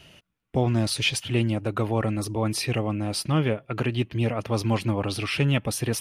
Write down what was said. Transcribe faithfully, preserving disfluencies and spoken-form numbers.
Полное осуществление Договора на сбалансированной основе оградит мир от возможного разрушения посредством